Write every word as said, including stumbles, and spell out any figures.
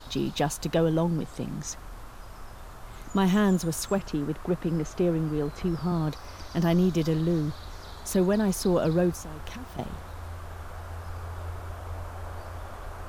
just to go along with things. My hands were sweaty with gripping the steering wheel too hard, and I needed a loo, so when I saw a roadside cafe,